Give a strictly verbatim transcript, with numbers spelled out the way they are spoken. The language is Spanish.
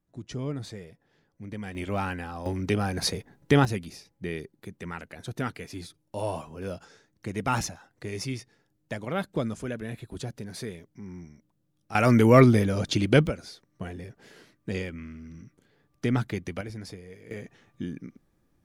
escuchó, no sé, un tema de Nirvana o un tema de, no sé, temas X de, que te marcan. Esos temas que decís, oh, boludo, ¿qué te pasa? Que decís, ¿te acordás cuando fue la primera vez que escuchaste, no sé, um, Around the World de los Chili Peppers? Ponele. Eh, temas que te parecen, no sé, eh,